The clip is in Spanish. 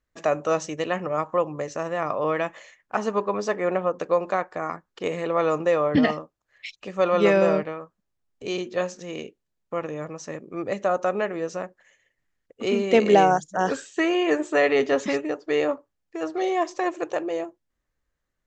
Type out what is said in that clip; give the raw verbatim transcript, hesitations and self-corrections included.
tanto así de las nuevas promesas de ahora. Hace poco me saqué una foto con Kaká, que es el Balón de Oro, que fue el Balón de Yo, Oro. Y yo así, por Dios, no sé, mm, estaba tan nerviosa. Y temblabas. Ah, sí, en serio, yo así, Dios mío, Dios mío, está enfrente mío.